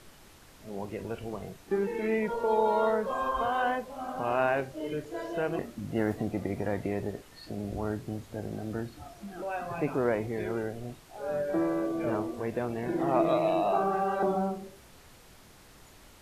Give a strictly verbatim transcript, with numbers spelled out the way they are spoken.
And we'll get little Wayne. Two, three, four, five, five, six, seven. Do you ever think it'd be a good idea to sing words instead of numbers? No. I think we're right here. Are we right here? No, way down there. Uh,